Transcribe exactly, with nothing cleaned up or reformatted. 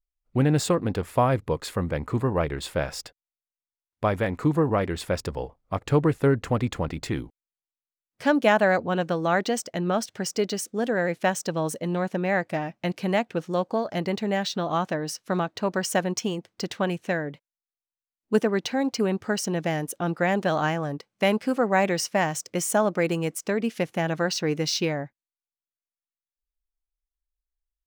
Win an assortment of five books from Vancouver Writers Fest. By Vancouver Writers Festival, October third, twenty twenty-two. Come gather at one of the largest and most prestigious literary festivals in North America and connect with local and international authors from October seventeenth to twenty-third. With a return to in-person events on Granville Island, Vancouver Writers Fest is celebrating its thirty-fifth anniversary this year.